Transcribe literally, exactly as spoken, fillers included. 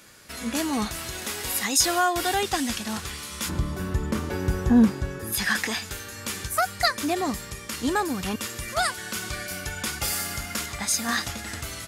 でも最初は驚いたんだけど、うん、すごく。そっか。でも今も連、うん、私は